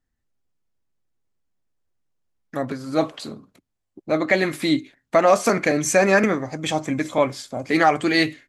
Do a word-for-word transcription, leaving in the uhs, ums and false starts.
ما بالظبط ده بكلم فيه. فانا اصلا كانسان يعني ما بحبش اقعد في البيت خالص، فهتلاقيني على طول ايه،